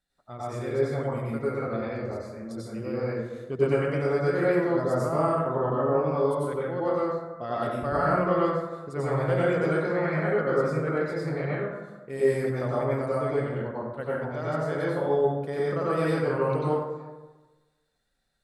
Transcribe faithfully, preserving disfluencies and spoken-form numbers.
hacer ese movimiento entre planetas, en el sentido de, yo te doy mi tarjeta de crédito, gastar, cobrar una, dos, tres cuotas, para ir pagándolas, que se me genera el interés que se me genere, pero ese interés que se genera, eh, me está aumentando que me recomiendas hacer eso, o qué estrategia de pronto